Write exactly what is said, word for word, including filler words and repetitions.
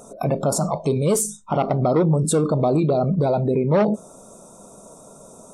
ada perasaan optimis, harapan baru muncul kembali dalam dalam dirimu.